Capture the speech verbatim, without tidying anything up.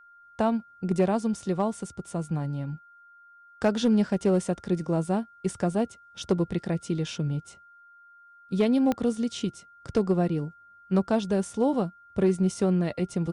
Там, где разум сливался с подсознанием. Как же мне хотелось открыть глаза и сказать, чтобы прекратили шуметь. Я не мог различить, кто говорил, но каждое слово, произнесенное этим